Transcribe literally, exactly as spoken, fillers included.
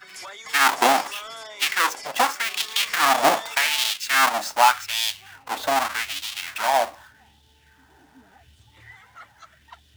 Carlos. Because just because you're not paying terrible slacks or sort of your job,